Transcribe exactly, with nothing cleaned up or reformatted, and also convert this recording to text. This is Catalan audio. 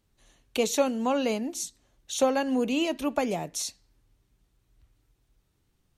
que són molt lents, solen morir atropellats.